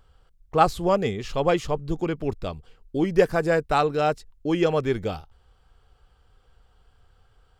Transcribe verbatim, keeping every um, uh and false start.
class ওয়ানে সবাই শব্দ করে পড়তাম, ওই দেখা যায় তালগাছ, ওই আমাদের গা